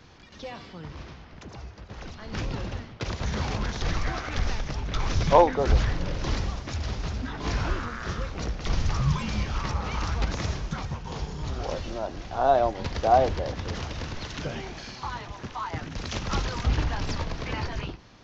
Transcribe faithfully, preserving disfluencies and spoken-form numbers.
Careful. Oh, good. What? Not, I almost died there. Thanks.